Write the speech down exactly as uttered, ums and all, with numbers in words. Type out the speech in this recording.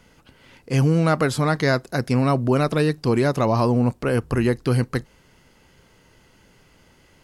es una persona que ha, tiene una buena trayectoria, ha trabajado en unos pre- proyectos espectaculares.